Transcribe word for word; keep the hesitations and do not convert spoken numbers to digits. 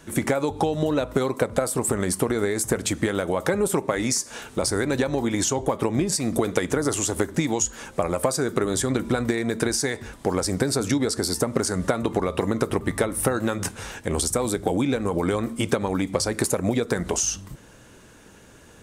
Calificado como la peor catástrofe en la historia de este archipiélago. Acá en nuestro país, la Sedena ya movilizó cuatro mil cincuenta y tres de sus efectivos para la fase de prevención del plan de N tres C por las intensas lluvias que se están presentando por la tormenta tropical Fernand en los estados de Coahuila, Nuevo León y Tamaulipas. Hay que estar muy atentos.